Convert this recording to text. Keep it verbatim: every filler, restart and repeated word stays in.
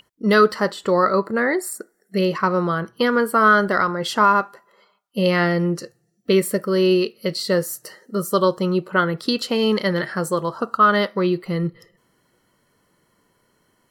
no-touch door openers. They have them on Amazon. They're on my shop. And basically, it's just this little thing you put on a keychain, and then it has a little hook on it where you can